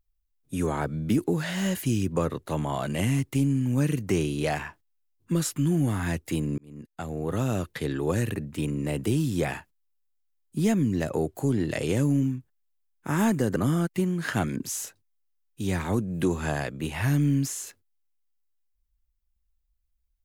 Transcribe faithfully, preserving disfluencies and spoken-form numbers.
يعبئها في برطمانات وردية مصنوعة من أوراق الورد الندية. يملأ كل يوم عددات خمس يعدها بهمس